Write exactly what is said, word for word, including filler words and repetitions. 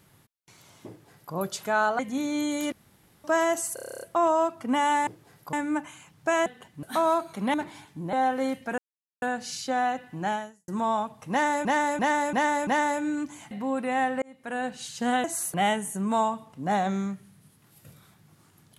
Kočka ledí pes oknem, pet oknem, neli pršet nezmokne, ne, ne, ne, ne, bude-li pršet nezmoknem.